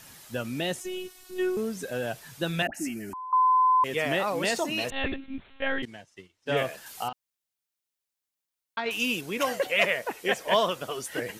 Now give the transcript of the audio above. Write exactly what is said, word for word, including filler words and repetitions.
the messy news, uh, the messy news. It's yeah, me oh, messy, it's so messy and very messy. So, yeah. uh, that is, we don't care. It's all of those things.